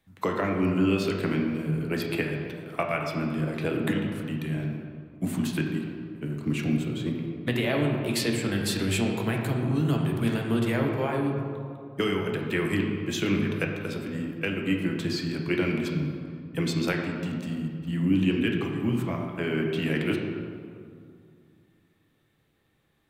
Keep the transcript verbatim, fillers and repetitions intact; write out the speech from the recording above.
går i gang uden videre, så kan man øh, risikere, at arbejdet simpelthen bliver erklæret ugyldigt, fordi det er en ufuldstændig øh, kommission, så at sige. Men det er jo en exceptionel situation. Kunne man ikke komme udenom det på en eller anden måde? De er jo på vej ud. Jo, jo, det, det er jo helt besynderligt, at, altså, fordi al logik vil jo til at sige, at britterne ligesom, jamen som sagt, de, de, de, de er ude lige om lidt, går vi ud fra. Øh, de har ikke lyst